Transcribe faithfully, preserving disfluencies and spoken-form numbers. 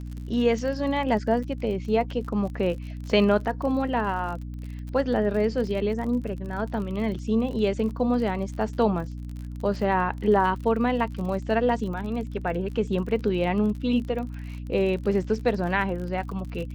Y eso es una de las cosas que te decía que como que se nota como la, pues las redes sociales han impregnado también en el cine y es en cómo se dan estas tomas. O sea, la forma en la que muestran las imágenes que parece que siempre tuvieran un filtro, eh, pues estos personajes, o sea, como que